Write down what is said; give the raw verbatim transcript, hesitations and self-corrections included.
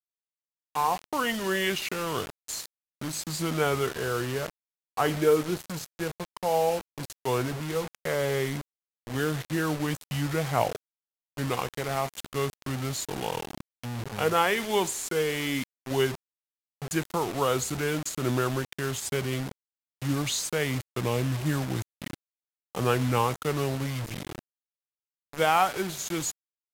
Offering reassurance. This is another area. I know this is difficult. It's going to be okay. We're here with you to help. You're not going to have to go through this alone. Mm-hmm. And I will say with different residents in a memory care setting, you're safe and I'm here with you. And I'm not going to leave you. That is just